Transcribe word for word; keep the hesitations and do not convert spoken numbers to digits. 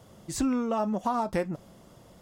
이슬람화된